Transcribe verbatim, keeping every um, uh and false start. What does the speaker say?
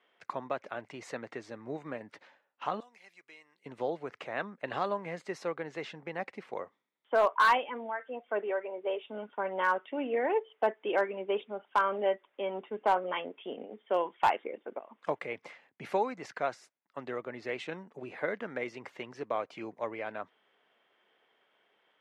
Combat Anti-Semitism movement. How long have you been involved with C A M, and how long has this organization been active for? So I am working for the organization for now two years, but the organization was founded in two thousand nineteen, so five years ago. Okay. Before we discuss on the organization, we heard amazing things about you, Oriana.